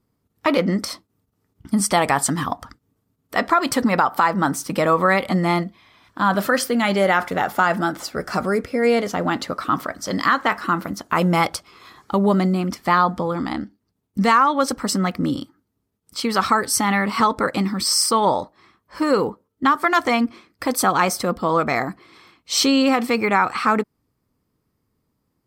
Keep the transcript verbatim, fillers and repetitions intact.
I didn't. Instead, I got some help. It probably took me about five months to get over it. And then uh, the first thing I did after that five months recovery period is I went to a conference. And at that conference, I met a woman named Val Bullerman. Val was a person like me. She was a heart-centered helper in her soul who, not for nothing, could sell ice to a polar bear. She had figured out how to